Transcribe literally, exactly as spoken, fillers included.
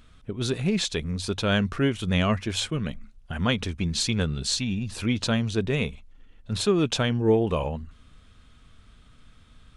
It was at Hastings that I improved in the art of swimming. I might have been seen in the sea three times a day, and so the time rolled on.